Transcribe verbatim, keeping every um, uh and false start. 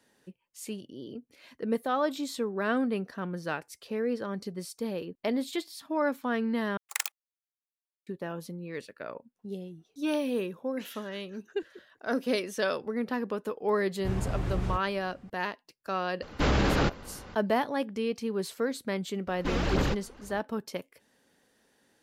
C E. The mythology surrounding Camazotz carries on to this day, and it's just as horrifying now two thousand years ago. Yay. Yay, horrifying. Okay, so we're going to talk about the origins of the Maya bat god Camazotz. A bat-like deity was first mentioned by the indigenous Zapotec